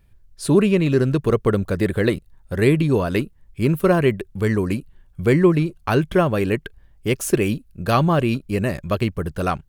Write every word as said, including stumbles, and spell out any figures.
சூரியனிலிருந்து புறப்படும் கதிர்களை ரேடியோ அலை, infrared வெள்ளொளி, வெள்ளொளி ultra violet, X ரேய், gamma ரேய் என வகைப்படுத்தலாம்.